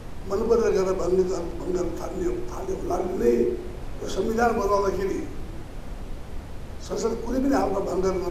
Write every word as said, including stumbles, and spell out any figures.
मनपर्ने गरेर भन्ने भन्न थाल्यो थाल्यो हुनाले नै संविधान बनाउँदाखेरि संसद कुनै पनि हालमा भङ्ग